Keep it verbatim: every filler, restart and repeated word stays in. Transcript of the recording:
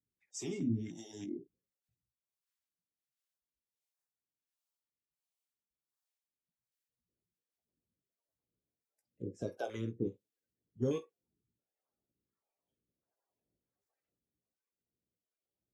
Sí, y, y exactamente. Yo